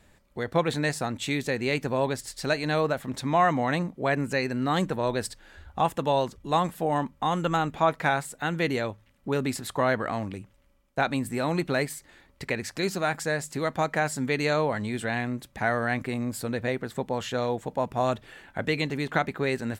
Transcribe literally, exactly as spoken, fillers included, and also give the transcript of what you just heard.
We're publishing this on Tuesday the eighth of August to let you know that from tomorrow morning, Wednesday the ninth of August, Off the Ball's long-form, on-demand podcasts and video will be subscriber only. That means the only place to get exclusive access to our podcasts and video, our news round, power rankings, Sunday papers, football show, football pod, our big interviews, crappy quiz and the